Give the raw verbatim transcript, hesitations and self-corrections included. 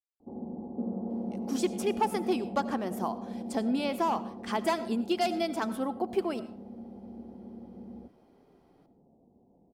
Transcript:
구십칠 퍼센트에 육박하면서 전미에서 가장 인기가 있는 장소로 꼽히고 있